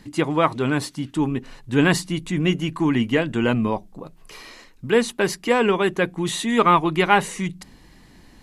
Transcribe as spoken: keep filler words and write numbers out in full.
tiroir de l'Institut, de l'Institut médico-légal de la mort, quoi. Blaise Pascal aurait à coup sûr un regard affûté